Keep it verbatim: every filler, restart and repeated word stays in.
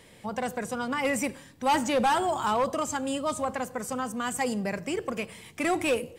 otras personas más. Es decir, tú has llevado a otros amigos o a otras personas más a invertir, porque creo que